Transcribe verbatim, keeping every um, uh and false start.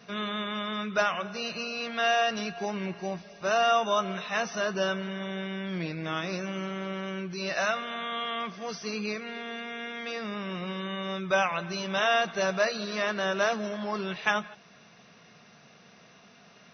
بعد إيمانكم كفارا حسدا من عند أنفسهم من بعد ما تبين لهم الحق